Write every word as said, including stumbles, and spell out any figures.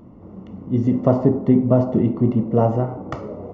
is it faster to take bus to Equity Plaza